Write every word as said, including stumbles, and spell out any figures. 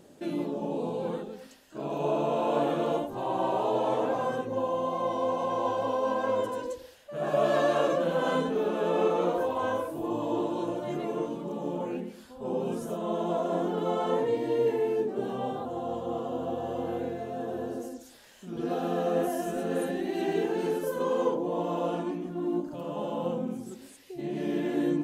Lord, God of power and might, heaven and earth are full of your glory. Hosanna in the highest. Blessed is the one who comes in